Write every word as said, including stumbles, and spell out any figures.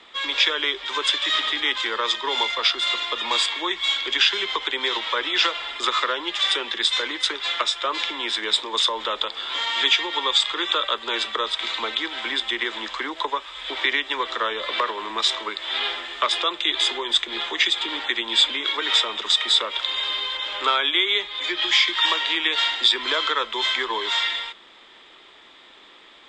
Отмечали двадцатипятилетие разгрома фашистов под Москвой, решили, по примеру Парижа, захоронить в центре столицы останки неизвестного солдата, для чего была вскрыта одна из братских могил близ деревни Крюково у переднего края обороны Москвы. Останки с воинскими почестями перенесли в Александровский сад. На аллее, ведущей к могиле, земля городов-героев.